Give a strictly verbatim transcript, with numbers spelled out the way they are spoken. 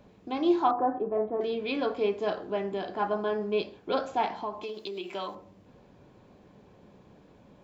Many hawkers eventually relocated when the government made roadside hawking illegal.